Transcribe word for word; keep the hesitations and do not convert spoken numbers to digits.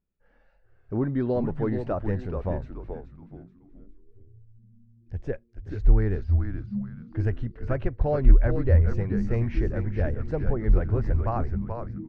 It wouldn't be long before you stopped answering the phone. That's it. That's just the way it is. Because I keep, if I kept calling you every day and saying the same shit every day, at some point you'd be like, listen, Bobby,